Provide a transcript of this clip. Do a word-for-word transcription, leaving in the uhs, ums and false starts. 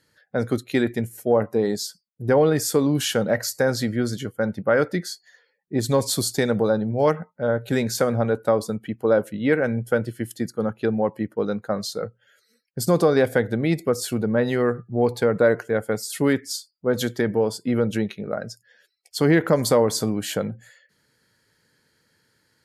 and could kill it in four days. The only solution, extensive usage of antibiotics, is not sustainable anymore, uh, killing seven hundred thousand people every year, and in twenty fifty it's going to kill more people than cancer. It's not only affect the meat, but through the manure, water, directly affects fruits, vegetables, even drinking lines. So here comes our solution.